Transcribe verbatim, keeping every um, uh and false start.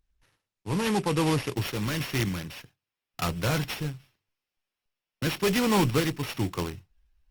Воно йому подобалося усе менше і менше. А Дарця... Несподівано у двері постукали.